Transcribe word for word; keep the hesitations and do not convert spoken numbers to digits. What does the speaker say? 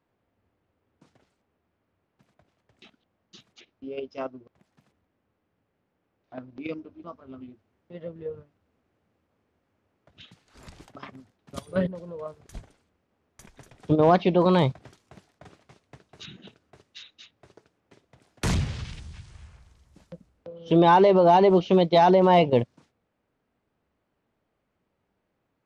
ये चालू अब बीएमडब्ल्यू का पर लग ली बीएमडब्ल्यू में बाहर नको नोवा नोवा चिटो का नाही सुमे आले बघ आले बघ सुमे ते आले माझ्याकडे